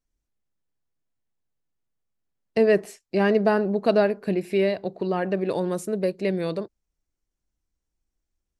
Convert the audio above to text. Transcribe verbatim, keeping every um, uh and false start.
Evet, yani ben bu kadar kalifiye okullarda bile olmasını beklemiyordum.